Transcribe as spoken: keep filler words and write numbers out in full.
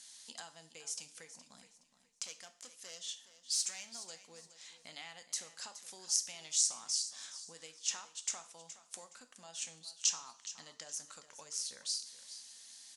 the oven, basting frequently. Take up the fish, strain the liquid, and add it to a cupful of Spanish sauce with a chopped truffle, four cooked mushrooms chopped, and a dozen cooked oysters.